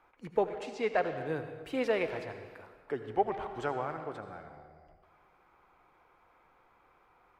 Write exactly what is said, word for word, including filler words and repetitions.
이 법 취지에 따르면은 피해자에게 가지 않을까? 그러니까 이 법을 바꾸자고 하는 거잖아요.